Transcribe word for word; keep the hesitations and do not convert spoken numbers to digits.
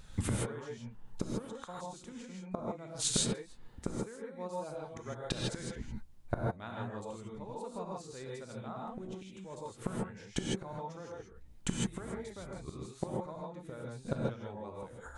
Federation, the first Constitution of the United States, the theory was that of direct taxation. That manner was to impose upon the states an amount which each was to furnish to the common treasury, to defray expenses for common defense and general welfare.